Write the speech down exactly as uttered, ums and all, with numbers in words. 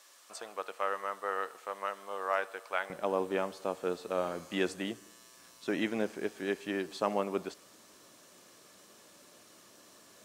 But if I remember, if I remember right, the Clang L L V M stuff is uh, B S D. So even if if if you if someone would